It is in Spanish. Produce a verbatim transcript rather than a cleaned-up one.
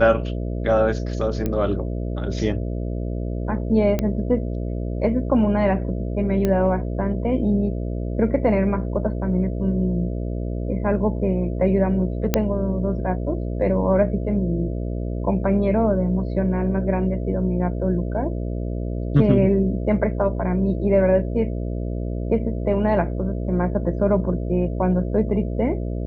cada vez que estás haciendo algo al cien. Así es, entonces eso es como una de las cosas que me ha ayudado bastante y creo que tener mascotas también es un, es algo que te ayuda mucho. Yo tengo dos gatos, pero ahora sí que mi compañero de emocional más grande ha sido mi gato Lucas, que él siempre ha estado para mí y de verdad es que es, es este, una de las cosas que más atesoro porque cuando estoy triste